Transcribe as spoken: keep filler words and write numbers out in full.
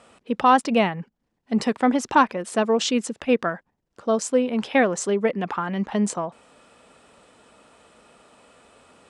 He paused again, and took from his pocket several sheets of paper, closely and carelessly written upon in pencil.